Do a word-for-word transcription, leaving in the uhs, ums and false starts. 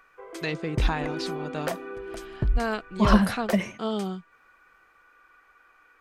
内啡肽啊什么的。那你有看嗯